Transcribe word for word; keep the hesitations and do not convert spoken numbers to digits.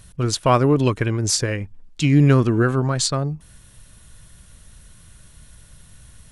But his father would look at him and say, "Do you know the river, my son?"